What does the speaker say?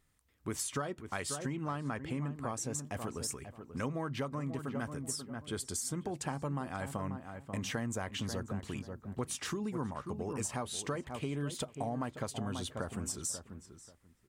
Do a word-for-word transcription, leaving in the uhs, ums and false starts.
With Stripe, With I Stripe, streamline my payment process payment effortlessly. effortlessly. No more juggling, no more different, juggling methods. different methods. Just a simple Just tap on my iPhone, my iPhone and transactions, and transactions are, complete. are complete. What's truly What's remarkable truly is how Stripe is how caters Stripe to all my customers' preferences. preferences.